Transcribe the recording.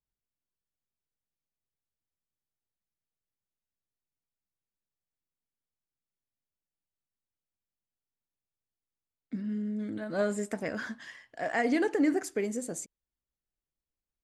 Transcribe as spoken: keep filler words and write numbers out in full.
Mm, no, no, sí está feo. Ah, Yo no he tenido experiencias así.